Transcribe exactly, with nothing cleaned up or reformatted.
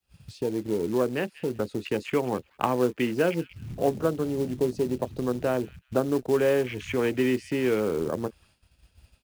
Aussi avec le l'O M F, l'association Arbres et Paysages. On plante au niveau du conseil départemental, dans nos collèges, sur les D V C, euh, en